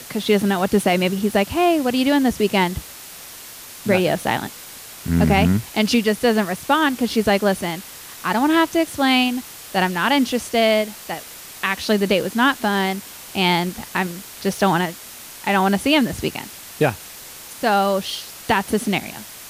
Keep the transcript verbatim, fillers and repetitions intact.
because she doesn't know what to say. Maybe he's like, hey, what are you doing this weekend? Radio no. silent. Mm-hmm. Okay. And she just doesn't respond because she's like, listen, I don't want to have to explain that I'm not interested, that actually the date was not fun, and I'm just don't want to, I don't want to see him this weekend. Yeah. So sh- that's the scenario.